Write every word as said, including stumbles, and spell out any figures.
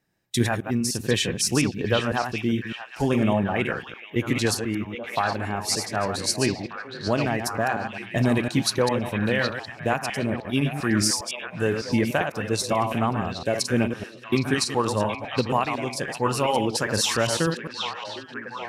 to have insufficient sleep. It doesn't have to be pulling an all-nighter. It could just be five and a half, six hours of sleep. One night's bad, and then it keeps going from there. That's going to increase the, the effect of this dawn phenomenon. That's going to increase cortisol. The body looks at cortisol, it looks like a stressor.